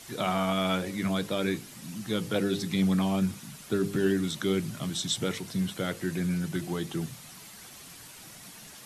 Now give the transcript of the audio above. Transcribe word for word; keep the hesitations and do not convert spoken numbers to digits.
Uh, you know, I thought it got better as the game went on. Third period was good. Obviously, special teams factored in in a big way, too.